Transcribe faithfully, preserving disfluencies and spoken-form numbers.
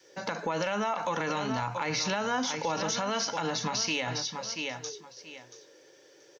cuadrada o redonda, aisladas o adosadas a las masías.